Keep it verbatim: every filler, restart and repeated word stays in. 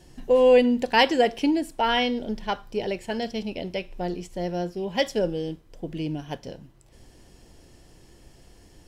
Und reite seit Kindesbeinen und habe die Alexander-Technik entdeckt, weil ich selber so Halswirbelprobleme hatte.